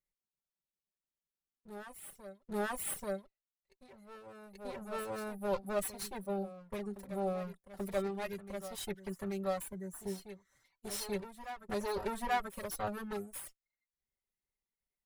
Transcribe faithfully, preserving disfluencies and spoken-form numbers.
Nossa, nossa. Vou, vou, vou, vou assistir, vou perguntar, vou convidar meu marido pra assistir, porque ele também gosta desse estilo. Mas eu, eu jurava que era só romance.